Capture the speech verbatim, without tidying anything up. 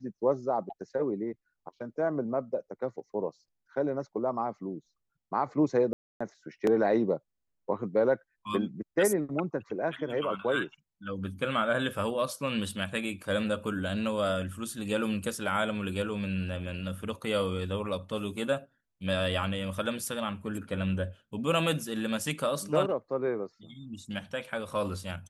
دي توزع بالتساوي ليه؟ عشان تعمل مبدا تكافؤ فرص، تخلي الناس كلها معاها فلوس، معاها فلوس هيقدر ينافس ويشتري لعيبه، واخد بالك؟ بالتالي المنتج في الاخر هيبقى كويس. لو بتتكلم على الاهلي فهو اصلا مش محتاج الكلام ده كله، لانه الفلوس اللي جاله من كاس العالم واللي جاله من من افريقيا ودوري الابطال وكده يعني خلاه مستغني عن كل الكلام ده. وبيراميدز اللي ماسكها اصلا دوري ابطال ايه بس مش محتاج حاجه خالص يعني.